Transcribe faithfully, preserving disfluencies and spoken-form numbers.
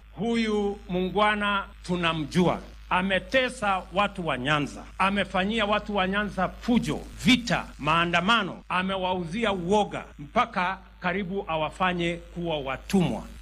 Huyu muungwana tunamjua. Ametesa watu wa Nyanza, amefanyia watu wa Nyanza fujo, vita, maandamano, amewauzia uoga mpaka karibu awafanye kuwa watumwa.